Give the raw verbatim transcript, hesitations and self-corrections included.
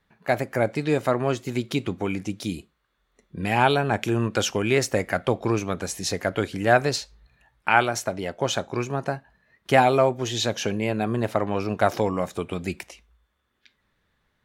Κάθε κρατήδιο εφαρμόζει τη δική του πολιτική. Με άλλα να κλείνουν τα σχολεία στα εκατό κρούσματα στις εκατό χιλιάδες, άλλα στα διακόσια κρούσματα και άλλα όπως η Σαξονία να μην εφαρμόζουν καθόλου αυτό το δείκτη.